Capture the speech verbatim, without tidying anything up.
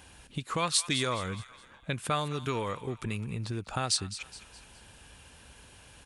He crossed the yard and found the door opening into the passage.